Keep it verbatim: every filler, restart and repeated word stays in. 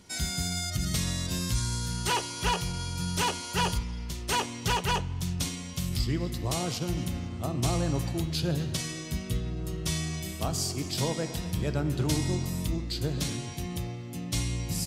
Život važan, a maleno kuće, pas i čovek jedan drugog uče.